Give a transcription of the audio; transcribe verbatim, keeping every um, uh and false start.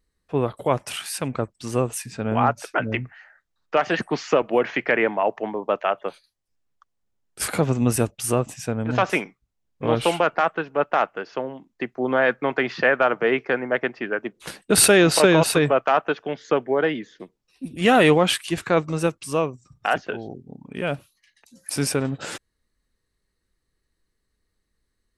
Vou dar quatro. Isso é um bocado pesado, sinceramente. Quatro? Mano, tipo, Não. tu achas que o sabor ficaria mal para uma batata? Ficava demasiado pesado, Pensa sinceramente. assim, Eu não são acho. batatas batatas, são tipo, não é, não tem cheddar, bacon e mac and cheese, é tipo Eu sei, eu um sei, eu pacote de sei. batatas com sabor a isso. Yeah, eu acho que ia ficar demasiado pesado. Achas? Tipo, yeah, sinceramente.